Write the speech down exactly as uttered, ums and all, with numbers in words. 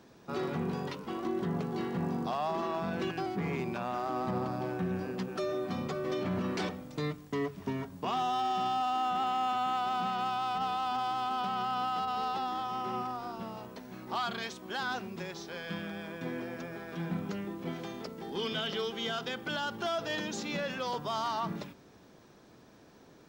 Al final va a resplandecer una lluvia de plata del cielo va